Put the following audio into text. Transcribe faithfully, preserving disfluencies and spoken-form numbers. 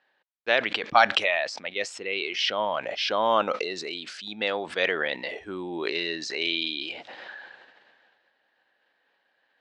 The Advocate Podcast. My guest today is Sean. Sean is a female veteran who is a